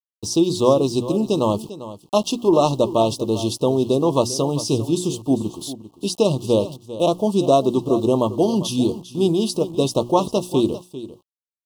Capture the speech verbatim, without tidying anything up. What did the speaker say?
seis horas e trinta e nove. A titular da pasta da Gestão e da Inovação em Serviços Públicos, Esther Dweck, é a convidada do programa Bom Dia, Ministra, desta quarta-feira.